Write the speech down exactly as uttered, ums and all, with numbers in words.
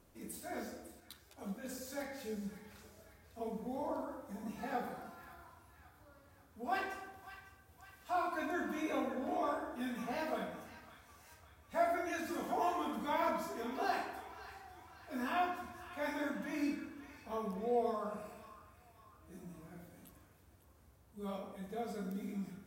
It says of this section, a war in heaven. What? How can there be a war in heaven? Heaven is the home of God's elect. And how can there be a war in heaven? Well, it doesn't mean